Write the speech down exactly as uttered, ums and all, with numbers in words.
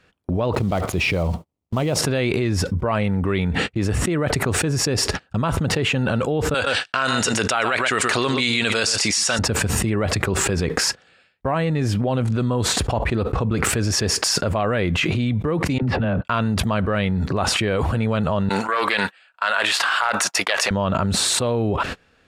Welcome back to the show. My guest today is Brian Greene. He's a theoretical physicist, a mathematician, an author, and the director of Columbia University's Center for Theoretical Physics. Brian is one of the most popular public physicists of our age. He broke the internet and my brain last year when he went on Rogan, and I just had to get him on. I'm so